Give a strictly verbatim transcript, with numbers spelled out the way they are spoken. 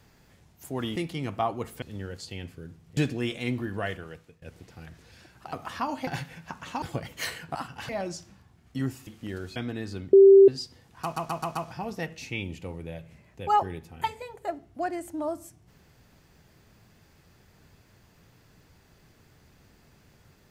forty, thinking about what, and you're at Stanford, digitally angry writer at the, at the time. Uh, how, ha, how uh, has your years feminism is, how, how, how, how has that changed over that, that well, period of time? I think that what is most